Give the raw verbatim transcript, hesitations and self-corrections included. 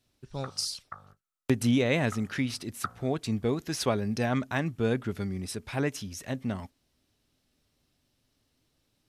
Reports. The D A has increased its support in both the Swellendam and Berg River municipalities and now